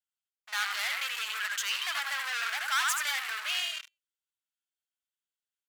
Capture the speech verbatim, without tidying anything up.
நாங்க நேத்து எங்களோட ட்ரெயின்ல வந்தவங்களோட காசு விளையாண்டோமே.